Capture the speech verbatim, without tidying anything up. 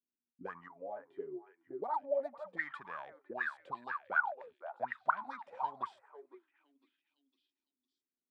when you want to. What I wanted to do today was to look back and finally tell the story